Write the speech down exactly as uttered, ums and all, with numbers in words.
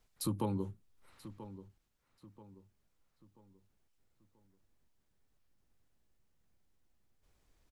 Supongo, supongo, supongo, supongo, supongo.